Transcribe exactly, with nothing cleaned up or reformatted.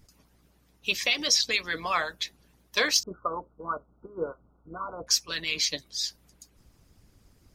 He famously remarked, "Thirsty folk want beer, not explanations."